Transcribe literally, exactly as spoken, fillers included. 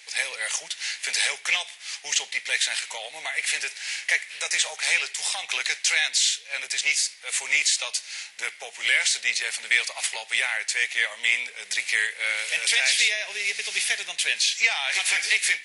Heel erg goed. Ik vind het heel knap hoe ze op die plek zijn gekomen. Maar ik vind het... Kijk, dat is ook hele toegankelijke trance. En het is niet uh, voor niets dat de populairste D J van de wereld de afgelopen jaren... twee keer Armin, uh, drie keer... Uh, en trance vind jij alweer... Je bent alweer verder dan trance. Ja, ik vind, ik vind